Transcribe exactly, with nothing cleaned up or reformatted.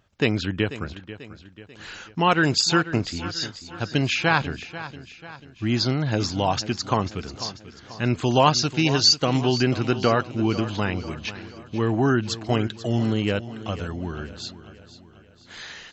things are different. Modern certainties have been shattered. Reason has lost its confidence, and philosophy has stumbled into the dark wood of language, where words point only at other words.